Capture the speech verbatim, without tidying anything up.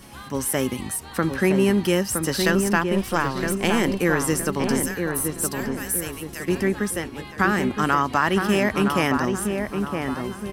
savings from premium gifts to show-stopping flowers and irresistible desserts. Irresistible desserts. Saving thirty-three percent with Prime on all body care and candles.